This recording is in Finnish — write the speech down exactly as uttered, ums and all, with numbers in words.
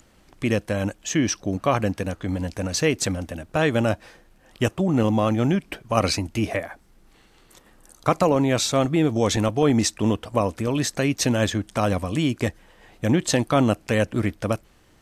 pidetään syyskuun kahdeskymmenesseitsemäs päivänä ja tunnelma on jo nyt varsin tiheä. Kataloniassa on viime vuosina voimistunut valtiollista itsenäisyyttä ajava liike ja nyt sen kannattajat yrittävät